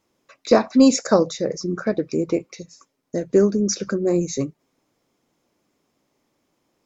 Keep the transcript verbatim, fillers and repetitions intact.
Japanese culture is incredibly addictive. Their buildings look amazing.